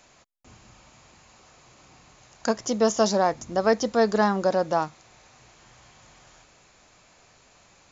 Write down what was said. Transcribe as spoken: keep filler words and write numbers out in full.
как тебя сожрать давайте поиграем в города